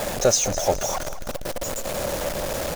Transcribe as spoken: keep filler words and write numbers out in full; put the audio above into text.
Notation propre.